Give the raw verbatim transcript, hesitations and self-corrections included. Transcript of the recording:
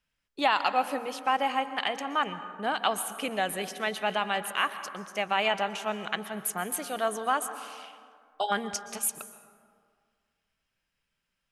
Ja, aber für mich war der halt 'n alter Mann, ne, aus Kindersicht. Ich meine, ich war damals acht und der war ja dann schon Anfang zwanzig oder so was. Und das w